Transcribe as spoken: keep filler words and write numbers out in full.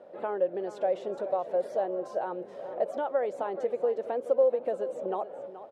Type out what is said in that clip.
Current administration took office, and um, it's not very scientifically defensible because it's not